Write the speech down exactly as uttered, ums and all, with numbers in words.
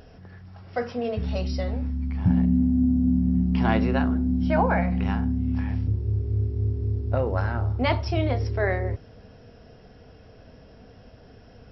For communication. Good. Can I do that one? Sure. Yeah. Oh, wow. Neptune is for